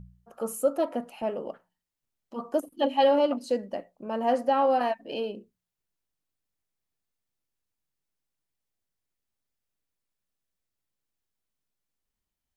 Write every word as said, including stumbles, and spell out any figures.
قصتها كانت حلوة. فالقصة الحلوة هي اللي بتشدك، ملهاش دعوة بإيه.